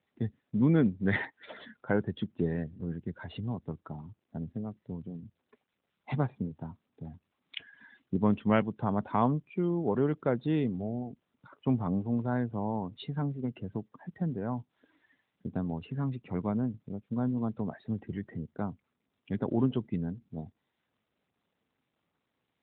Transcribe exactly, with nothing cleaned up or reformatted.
예 눈은 네 가요 대축제로 이렇게 가시면 어떨까라는 생각도 좀 해 봤습니다. 네. 이번 주말부터 아마 다음 주 월요일까지 뭐 각종 방송사에서 시상식을 계속 할 텐데요. 일단 뭐 시상식 결과는 제가 중간중간 또 말씀을 드릴 테니까 일단 오른쪽 귀는 네